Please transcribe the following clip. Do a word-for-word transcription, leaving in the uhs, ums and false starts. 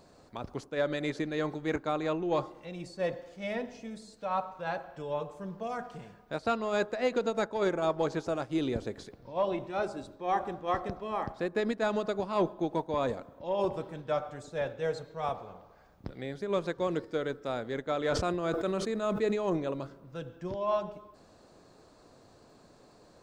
Matkustaja meni sinne jonkun virkailijan luo. And he said, "Can't you stop that dog from barking?" Ja sanoi, että eikö tätä koiraa voisi saada hiljaiseksi. All he does is bark and bark and bark. Se ei tee mitään muuta kuin haukkuu koko ajan. Oh, the conductor said, "There's a problem." Niin silloin se konduktööri tai virkailija sanoi, että no siinä on pieni ongelma. The dog